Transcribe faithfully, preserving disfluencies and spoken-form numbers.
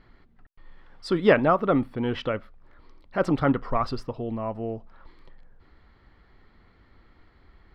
So yeah, now that I'm finished, I've had some time to process the whole novel.